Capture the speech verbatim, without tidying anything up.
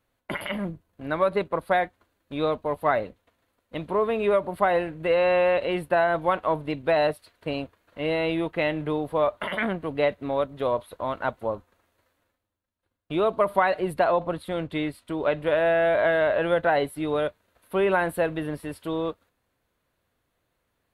Number three, perfect your profile. Improving your profile is the one of the best thing uh, you can do for to get more jobs on Upwork. Your profile is the opportunities to ad uh, advertise your freelancer businesses to